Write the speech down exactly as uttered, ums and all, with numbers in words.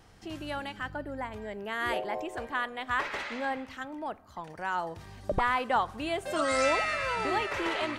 ทีเดียวนะคะก็ดูแลเงินง่ายและที่สำคัญนะคะเงินทั้งหมดของเราได้ดอกเบี้ยสูงด้วย ที เอ็ม